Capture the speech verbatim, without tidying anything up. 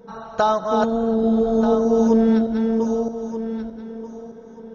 تتقون